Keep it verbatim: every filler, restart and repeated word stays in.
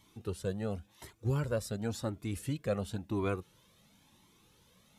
Señor. Guarda, Señor, santifícanos en tu verdad.